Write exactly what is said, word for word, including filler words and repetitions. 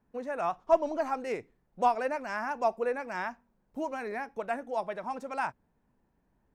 ไม่ใช่เหรอเฮ้ยมึงมึงก็ทำดิบอกเลยนักหนาฮะบอกกูเลยนักหนาพูดมาอย่างนี้กดดันให้กูออกไปจากห้องใช่ปะล่ะ